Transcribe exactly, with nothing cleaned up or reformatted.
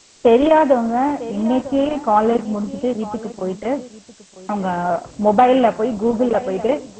தெரியாதவங்க இன்னைக்கே காலேஜ் முடிச்சுட்டு வீட்டுக்கு போயிட்டு அவங்க மொபைல்ல போய் கூகுள்ல போயிட்டு